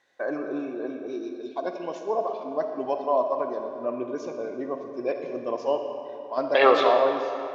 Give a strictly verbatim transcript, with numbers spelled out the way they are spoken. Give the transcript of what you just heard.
ال ال ال ال الحاجات المشهورة بقى حمام كليوباترا أعتقد يعني كنا بندرسها تقريبًا في ابتدائي في الدراسات، وعندك أيوه نيل صح. العرايس.